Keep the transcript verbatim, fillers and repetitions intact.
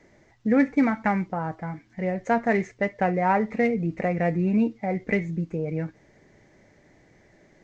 L'ultima campata, rialzata rispetto alle altre di tre gradini, è il presbiterio.